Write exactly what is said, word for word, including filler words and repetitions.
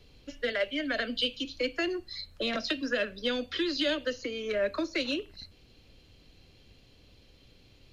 de la ville, Mme Jackie Clayton, et ensuite nous avions plusieurs de ses euh, conseillers.